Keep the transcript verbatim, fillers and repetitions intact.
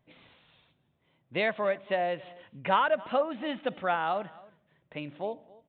Therefore it says, God opposes the proud, painful,